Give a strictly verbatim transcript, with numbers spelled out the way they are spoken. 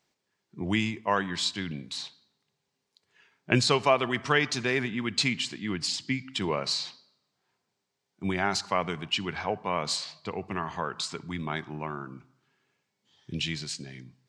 We are your students. And so, Father, we pray today that you would teach, that you would speak to us. And we ask, Father, that you would help us to open our hearts that we might learn. In Jesus' name.